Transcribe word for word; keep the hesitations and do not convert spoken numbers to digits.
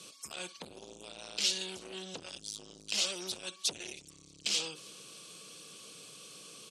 I go out every night, sometimes I take a